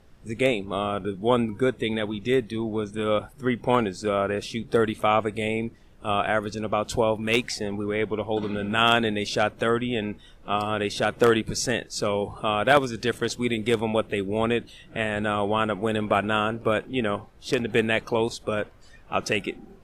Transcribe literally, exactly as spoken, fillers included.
the game. Uh, the one good thing that we did do was the three-pointers. Uh, they shoot thirty-five a game, uh, averaging about twelve makes, and we were able to hold them to nine, and they shot thirty, and uh, they shot thirty percent. So uh, that was the difference. We didn't give them what they wanted and uh, wound up winning by nine. But, you know, shouldn't have been that close, but I'll take it.